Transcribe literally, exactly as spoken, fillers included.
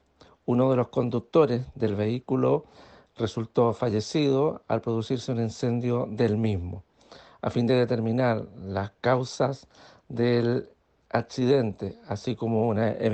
Uno de los conductores del vehículo resultó fallecido al producirse un incendio del mismo. A fin de determinar las causas del accidente, así como una